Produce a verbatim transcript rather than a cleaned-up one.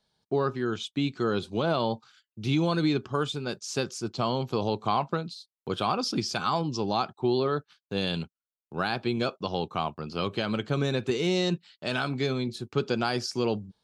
or if you're a speaker as well, do you want to be the person that sets the tone for the whole conference? Which honestly sounds a lot cooler than wrapping up the whole conference. Okay, I'm going to come in at the end and I'm going to put the nice little